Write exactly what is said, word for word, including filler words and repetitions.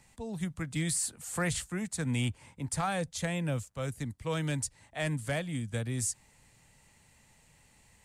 People who produce fresh fruit and the entire chain of both employment and value that is